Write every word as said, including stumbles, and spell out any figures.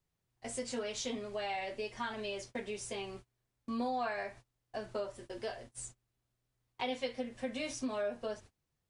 a situation where the economy is producing more of both of the goods. And if it could produce more of both